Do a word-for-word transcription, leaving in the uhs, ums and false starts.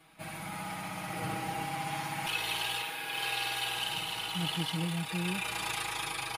आगे चले जाते हुए